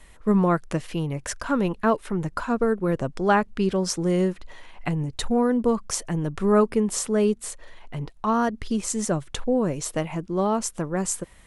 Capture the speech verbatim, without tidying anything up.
remarked the Phoenix, coming out from the cupboard where the black beetles lived, and the torn books and the broken slates and odd pieces of toys that had lost the rest of